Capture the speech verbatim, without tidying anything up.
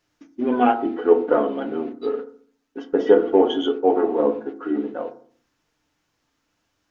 Humanity crackdown maneuver: the special forces overwhelm the criminals.